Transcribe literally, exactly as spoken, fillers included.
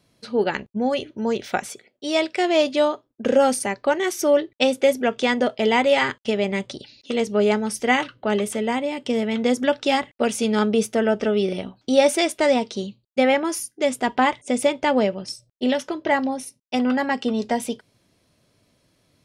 jugando. Muy, muy fácil. Y el cabello rosa con azul es desbloqueando el área que ven aquí. Y les voy a mostrar cuál es el área que deben desbloquear por si no han visto el otro video. Y es esta de aquí. Debemos destapar sesenta huevos y los compramos en una maquinita así.